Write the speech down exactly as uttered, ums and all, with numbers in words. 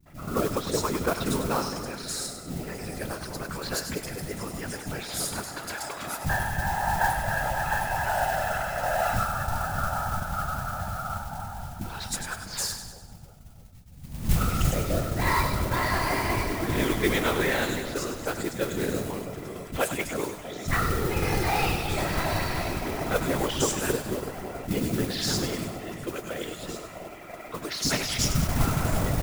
Noi possiamo aiutarci con l'Asterverse. Mi hai regalato una cosa che credevo di aver perso tanto tempo fa. La speranza. Gli ultimi nove anni sono stati davvero molto faticosi. Abbiamo sofferto immensamente come paese, come specie.